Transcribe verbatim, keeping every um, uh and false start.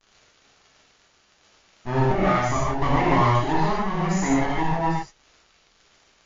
Eu começo a